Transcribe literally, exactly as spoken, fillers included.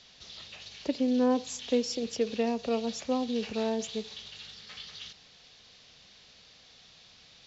тринадцатое сентября православный праздник